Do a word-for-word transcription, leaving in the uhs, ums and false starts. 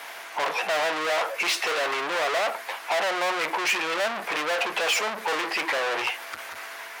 Ordenagailua ixtera nindoala, hara non ikusi dudan pribatutasun politika hori.